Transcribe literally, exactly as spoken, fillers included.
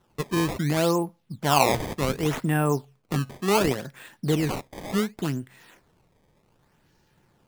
There is no boss, there is no employer that is taking